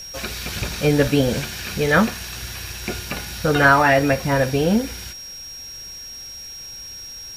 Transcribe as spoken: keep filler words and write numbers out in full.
in the bean, you know. So now I add my can of beans.